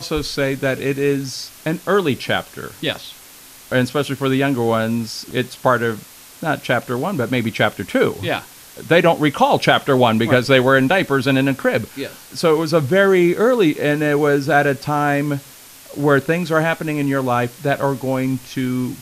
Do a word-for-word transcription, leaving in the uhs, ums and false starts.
also say that it is an early chapter. Yes. And especially for the younger ones, it's part of, not chapter one, but maybe chapter two. Yeah. They don't recall chapter one because right. they were in diapers and in a crib. Yes. So it was a very early, and it was at a time where things are happening in your life that are going to